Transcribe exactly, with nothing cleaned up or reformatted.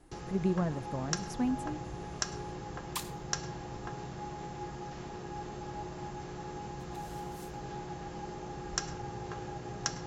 Could it be one of the thorns of Swainson?